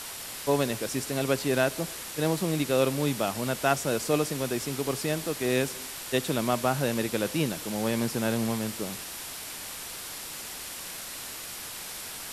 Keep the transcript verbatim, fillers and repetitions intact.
jóvenes que asisten al bachillerato, tenemos un indicador muy bajo, una tasa de solo cincuenta y cinco por ciento, que es de hecho la más baja de América Latina, como voy a mencionar en un momento.